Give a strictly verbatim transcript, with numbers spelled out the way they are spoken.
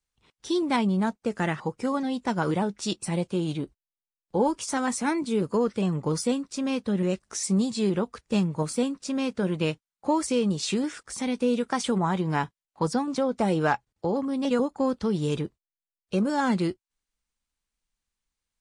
近代になってから補強の板が裏打ちされている。大きさは さんじゅうごてんごセンチメートルバイにじゅうろくてんごセンチメートルで、後世に修復されている箇所もあるが、保存状態はおおむね良好と言える。エムアール